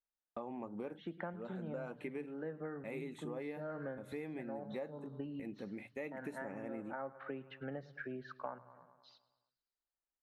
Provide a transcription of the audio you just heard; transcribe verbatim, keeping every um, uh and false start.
اول ما كبرت She الواحد بقى continued to كبر deliver عقل weekly شوية sermons ففهم and ان بجد also انت leads محتاج an تسمع الاغاني annual دي outreach ministries conference.